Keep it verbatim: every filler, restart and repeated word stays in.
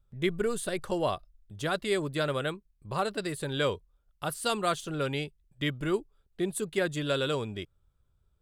డిబ్రూ-సైఖోవా జాతీయ ఉద్యానవనం భారతదేశంలో అస్సాం రాష్ట్రంలోని డిబ్రూ, తిన్సుకియా జిల్లాలలో ఉంది.